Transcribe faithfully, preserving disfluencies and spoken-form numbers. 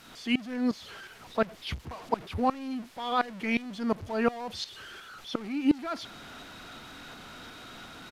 seasons, like like twenty-five games in the playoffs. So he, he's got some